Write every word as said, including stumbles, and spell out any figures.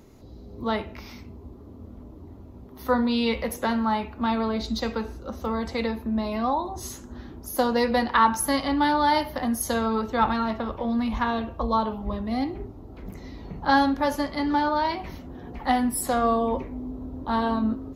like, for me, it's been like my relationship with authoritative males. So they've been absent in my life, and so throughout my life I've only had a lot of women um, present in my life. And so um,